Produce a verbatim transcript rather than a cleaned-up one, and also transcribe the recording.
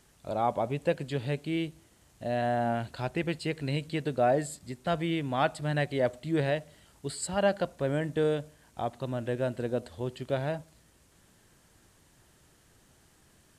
अगर आप अभी तक जो है कि खाते पे चेक नहीं किए तो गाइस जितना भी मार्च महीना की एफ टी ओ है उस सारा का पेमेंट आपका मनरेगा अंतर्गत हो चुका है।